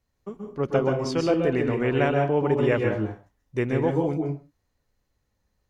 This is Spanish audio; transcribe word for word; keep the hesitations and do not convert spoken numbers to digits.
Protagonizó la telenovela Pobre Diabla, de nuevo junto